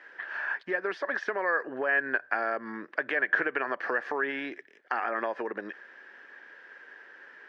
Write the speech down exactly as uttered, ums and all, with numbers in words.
Yeah, there's something similar when, um, again, it could have been on the periphery. I don't know if it would have been